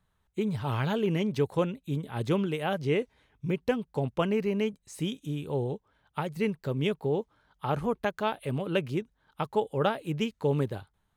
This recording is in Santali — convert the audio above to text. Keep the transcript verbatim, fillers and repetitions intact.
ᱤᱧ ᱦᱟᱦᱟᱲᱟ ᱞᱤᱱᱟᱹᱧ ᱡᱚᱠᱷᱚᱱ ᱤᱧ ᱟᱸᱡᱚᱢ ᱞᱮᱜᱼᱟ ᱡᱮ ᱢᱤᱫᱴᱟᱝ ᱠᱳᱢᱯᱟᱱᱤ ᱨᱤᱱᱤᱡ ᱥᱤ ᱤ ᱳ ᱟᱡᱨᱤᱱ ᱠᱟᱹᱢᱤᱭᱟᱹ ᱠᱚ ᱟᱨᱦᱚᱸ ᱴᱟᱠᱟ ᱮᱢᱚᱜ ᱞᱟᱹᱜᱤᱫ ᱟᱠᱚ ᱚᱲᱟᱜ ᱤᱫᱤᱭ ᱠᱚᱢ ᱮᱫᱟ ᱾